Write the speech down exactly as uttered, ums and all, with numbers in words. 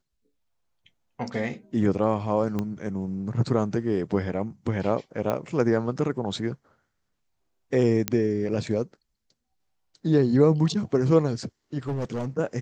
Ok. Y yo trabajaba en un, en un restaurante que pues era, pues era, era relativamente reconocido eh, de la ciudad. Y ahí iban muchas personas. Y como Atlanta